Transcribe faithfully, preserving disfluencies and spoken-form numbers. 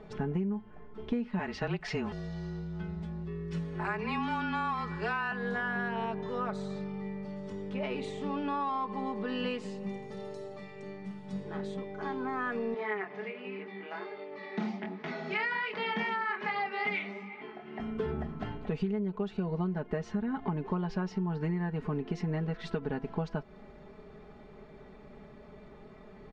Κωνσταντίνου και η Χάρης Αλεξίου. Αν ήμουν ο Γαλακός και ήσουν ο Μπουμπλής, να σου κάνα μια τρίπλα και να με βρεις. Το χίλια εννιακόσια ογδόντα τέσσερα ο Νικόλας Άσημος δίνει ραδιοφωνική συνέντευξη στον πειρατικό σταθμό